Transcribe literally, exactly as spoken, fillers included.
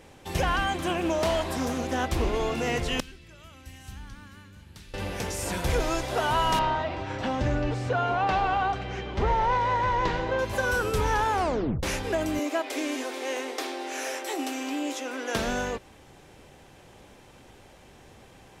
칸들 모두 다 보내줄 거야. So goodbye 어둠 속 Where to now 난 네가 필요해 I need your love